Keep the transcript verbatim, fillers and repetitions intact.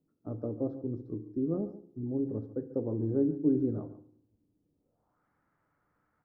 Etapes constructives amb un respecte pel disseny original.